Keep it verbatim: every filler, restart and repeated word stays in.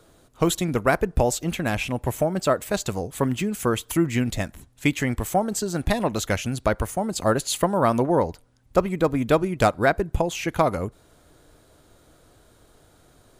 hosting the Rapid Pulse International Performance Art Festival from June first through June tenth, featuring performances and panel discussions by performance artists from around the world. w w w dot rapid pulse chicago